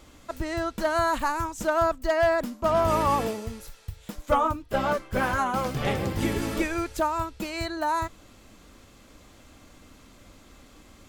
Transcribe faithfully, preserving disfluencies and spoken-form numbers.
I built a house of dirt and bones from the ground, and you, you talk it like